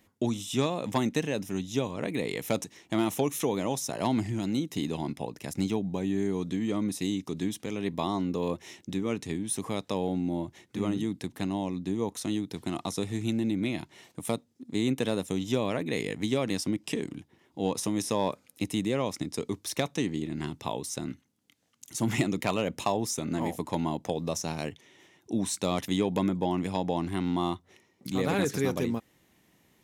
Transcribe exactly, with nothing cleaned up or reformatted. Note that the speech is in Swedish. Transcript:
Och jag var inte rädd för att göra grejer. För att, jag menar, folk frågar oss här, ja men hur har ni tid att ha en podcast? Ni jobbar ju och du gör musik och du spelar i band och du har ett hus att sköta om och du mm. har en YouTube-kanal, du har också en YouTube-kanal. Alltså hur hinner ni med? För att vi är inte rädda för att göra grejer. Vi gör det som är kul. Och som vi sa i tidigare avsnitt så uppskattar ju vi den här pausen. Som vi ändå kallar det pausen när ja. vi får komma och podda så här ostört. Vi jobbar med barn, vi har barn hemma. Ja, det här är tre timmar.